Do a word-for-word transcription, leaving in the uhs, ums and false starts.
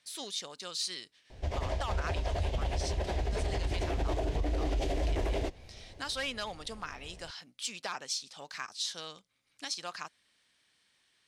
诉求就是，呃，到哪里都可以帮你洗头，这是那个非常老的广告片面。那所以呢，我们就买了一个很巨大的洗头卡车。那洗头卡